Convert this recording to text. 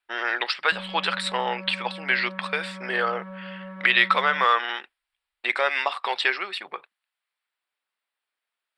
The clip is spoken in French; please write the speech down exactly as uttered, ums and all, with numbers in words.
Mmh, donc je peux pas dire trop dire que c'est un qui fait partie de mes jeux préf, mais heu, mais il est quand même, hem, il est quand même marquant. Tu y as joué aussi ou pas?